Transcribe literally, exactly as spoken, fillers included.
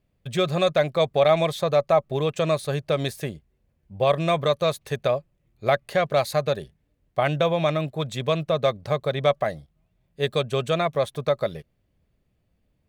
ଦୁର୍ଯ୍ୟୋଧନ ତାଙ୍କ ପରାମର୍ଶଦାତା ପୁରୋଚନ ସହିତ ମିଶି ବର୍ଣ୍ଣବ୍ରତସ୍ଥିତ ଲାକ୍ଷା ପ୍ରାସାଦରେ ପାଣ୍ଡବମାନଙ୍କୁ ଜୀବନ୍ତ ଦଗ୍ଧ କରିବା ପାଇଁ ଏକ ଯୋଜନା ପ୍ରସ୍ତୁତ କଲେ ।